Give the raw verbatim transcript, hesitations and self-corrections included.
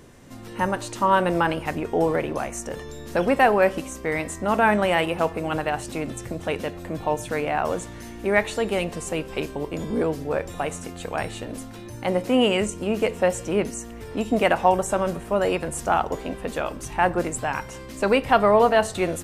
How much time and money have you already wasted? So with our work experience, not only are you helping one of our students complete their compulsory hours, you're actually getting to see people in real workplace situations. And the thing is, you get first dibs. You can get a hold of someone before they even start looking for jobs. How good is that? So we cover all of our students'